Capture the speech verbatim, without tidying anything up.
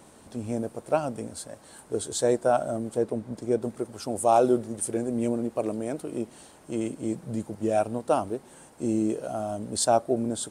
tem gente para trás disso. Então, você está um, tem uma preocupação válida de diferentes membros do parlamento e e, e do governo também. E um, sabe como